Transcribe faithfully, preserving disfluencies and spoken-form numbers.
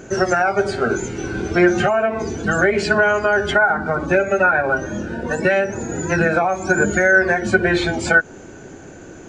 From Abbotsford. We have taught them to race around our track on Denman Island, and then it is off to the fair and exhibition circuit.